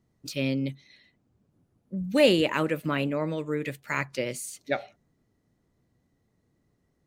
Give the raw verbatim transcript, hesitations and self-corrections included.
tin way out of my normal route of practice. Yep.